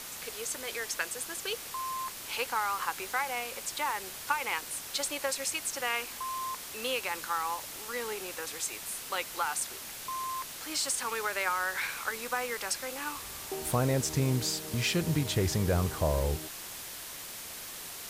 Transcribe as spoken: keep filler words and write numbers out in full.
Could you submit your expenses this week? Hey Carl, happy Friday. It's Jen, finance. Just need those receipts today. Me again, Carl. Really need those receipts, like last week. Please just tell me where they are. Are you by your desk right now? Finance teams, you shouldn't be chasing down Carl.